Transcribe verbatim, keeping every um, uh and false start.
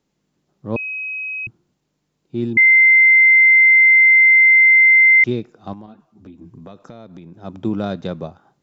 Hilmi, Sheikh Ahmad bin Bakar bin Abdullah Jabbar.